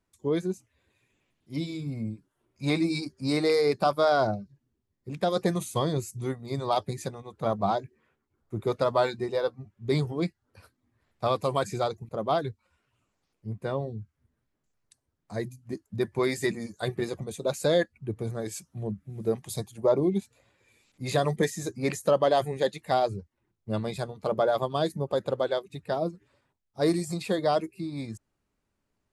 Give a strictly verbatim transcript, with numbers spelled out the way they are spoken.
coisas. E, e ele, e ele tava, ele tava tendo sonhos, dormindo lá, pensando no trabalho, porque o trabalho dele era bem ruim, tava traumatizado com o trabalho. Então, aí de- depois ele, a empresa começou a dar certo, depois nós mu- mudamos para o centro de Guarulhos, e já não precisa, e eles trabalhavam já de casa. Minha mãe já não trabalhava mais, meu pai trabalhava de casa. Aí eles enxergaram que